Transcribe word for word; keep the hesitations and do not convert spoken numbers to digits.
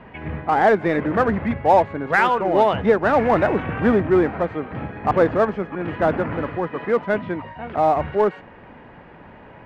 uh, out of Xanadu. Remember, he beat Boston. Round one. Yeah, round one. That was really, really impressive uh, play. So ever since then, this guy's definitely been a force. But field tension, uh, of course,